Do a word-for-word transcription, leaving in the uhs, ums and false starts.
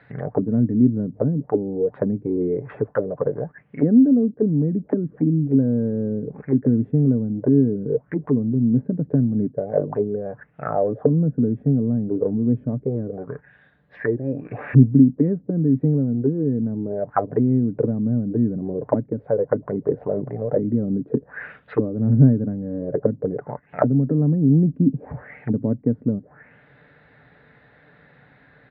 கொஞ்ச நாள் டெல்லியில் இருப்பேன், இப்போது சென்னைக்கு ஷிஃப்ட் ஆன பிறகு எந்த அளவுக்கு மெடிக்கல் ஃபீல்டில் இருக்கிற விஷயங்களை வந்து பீப்புள் வந்து மிஸ் அண்டர்ஸ்டாண்ட் பண்ணியிருக்காங்க அப்படின்னு அவர் சொன்ன சில விஷயங்கள்லாம் எங்களுக்கு ரொம்பவே ஷாக்கிங்காக இருந்தது. சரி, இப்படி பேசுகிற இந்த விஷயங்களை வந்து நம்ம அப்படியே விட்டுறாம வந்து இதை நம்ம ஒரு பாட்காஸ்ட்டாக ரெக்கார்ட் பண்ணி பேசலாம் அப்படின்னு ஒரு ஐடியா வந்துச்சு. ஸோ அதனால தான் இதை நாங்கள் ரெக்கார்ட் பண்ணியிருக்கோம். அது மட்டும் இல்லாமல் இன்றைக்கி இந்த பாட்காஸ்ட்டில்